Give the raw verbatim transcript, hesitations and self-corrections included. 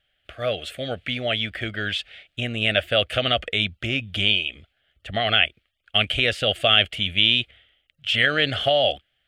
pros, former B Y U Cougars in the N F L, coming up a big game tomorrow night on K S L five T V. Jaren Hall